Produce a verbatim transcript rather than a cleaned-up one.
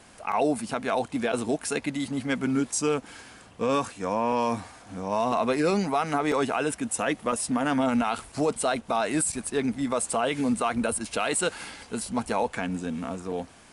auf. Ich habe ja auch diverse Rucksäcke, die ich nicht mehr benutze. Ach ja, ja, aber irgendwann habe ich euch alles gezeigt, was meiner Meinung nach vorzeigbar ist. Jetzt irgendwie was zeigen und sagen, das ist scheiße, das macht ja auch keinen Sinn. Also